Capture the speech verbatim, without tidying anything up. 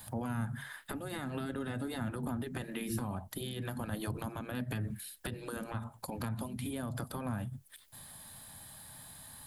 เพราะว่าทำทุกอย่างเลยดูแลทุกอย่างด้วยความที่เป็นรีสอร์ทที่นครนายกเนาะมันไม่ได้เป็นเป็นเมืองหลักของการท่องเที่ยวสักเท่าไหร่